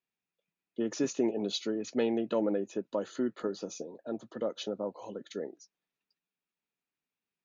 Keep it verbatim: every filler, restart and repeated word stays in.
The existing industry is mainly dominated by food processing and the production of alcoholic drinks.